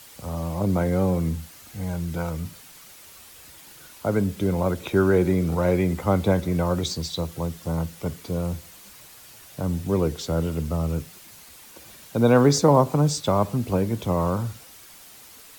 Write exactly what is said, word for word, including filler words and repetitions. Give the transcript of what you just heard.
uh, on my own. And um, I've been doing a lot of curating, writing, contacting artists and stuff like that, but uh, I'm really excited about it. And then every so often I stop and play guitar.